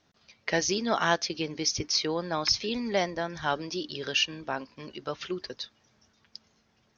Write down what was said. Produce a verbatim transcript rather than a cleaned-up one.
Casinoartige Investitionen aus vielen Ländern haben die irischen Banken überflutet.